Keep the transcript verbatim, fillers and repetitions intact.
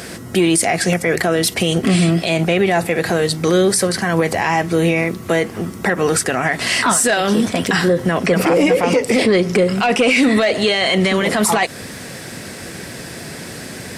Beauty's actually her favorite color is pink, mm-hmm. and Baby Doll's favorite color is blue. So it's kind of weird that I have blue hair, but purple looks good on her. Oh, so thank you, thank you. Blue. Uh, no, good, no problem, no problem. Good, good. Okay, but yeah, and then when it comes to like